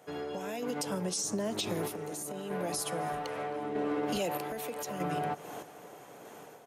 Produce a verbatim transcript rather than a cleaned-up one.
Why would Thomas snatch her from the same restaurant? He had perfect timing.